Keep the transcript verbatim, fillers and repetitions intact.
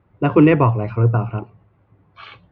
แล้วคุณได้บอกอะไรเขาหรือเปล่าครับ